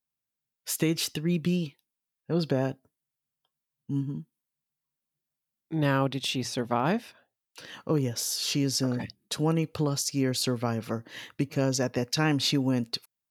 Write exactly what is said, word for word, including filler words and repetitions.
Stage three B. It was bad. Mm-hmm. Now, did she survive? Oh, yes. She is a okay. twenty plus year survivor because at that time she went